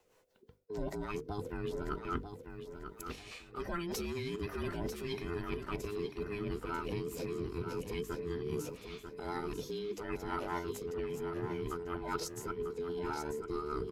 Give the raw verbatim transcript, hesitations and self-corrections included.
Authorized both versions. According to the Chronicles Fleeker, I didn't agree with uh, his, his, his takes on movies. Uh, he talked about how he watched some of the, uh, the